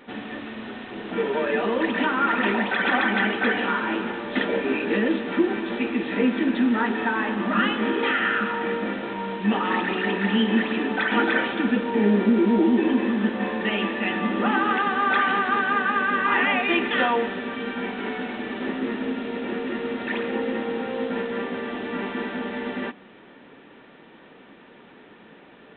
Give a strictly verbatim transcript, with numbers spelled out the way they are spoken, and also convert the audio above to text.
Royal darling, come at the tide. Sailor's Poopsies, hasten to my side right now. Mommy needs you, such a stupid fool. They said right. I don't think so.